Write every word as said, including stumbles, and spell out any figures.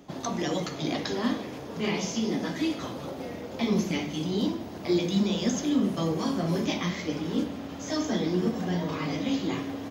قبل وقت الإقلاع بعشرين دقيقة. المسافرين الذين يصلوا البوابة متأخرين سوف لن يقبلوا على الرحلة.